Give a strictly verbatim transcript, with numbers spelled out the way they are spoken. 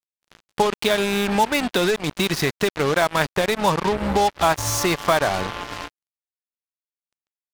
porque al momento de emitirse este programa estaremos rumbo a Sefarad.